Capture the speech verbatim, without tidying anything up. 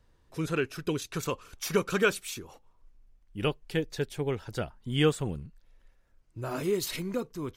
군사를 출동시켜서 추격하게 하십시오. 이렇게 재촉을 하자 이 여성은 나의 생각도